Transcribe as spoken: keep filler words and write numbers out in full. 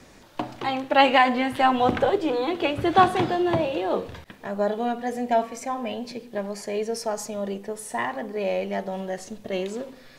A empregadinha se arrumou todinha. Quem que você tá sentando aí, ô? Agora eu vou me apresentar oficialmente aqui pra vocês. Eu sou a senhorita Sara Adriele, a dona dessa empresa.